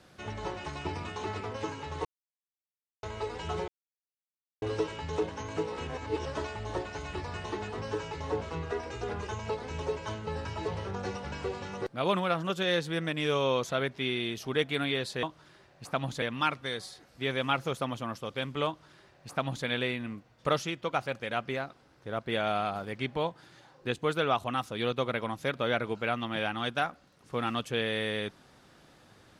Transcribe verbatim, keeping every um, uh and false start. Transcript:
Gabón, buenas noches, bienvenidos a Beti Zurekin. Hoy es, eh, estamos en martes diez de marzo, estamos en nuestro templo, estamos en el Ein Prosi, toca hacer terapia, terapia de equipo, después del bajonazo. Yo lo tengo que reconocer, todavía recuperándome de Anoeta, fue una noche